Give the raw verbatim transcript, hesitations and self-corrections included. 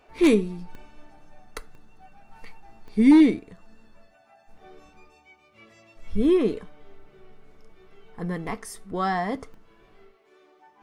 He. He. He. And the next word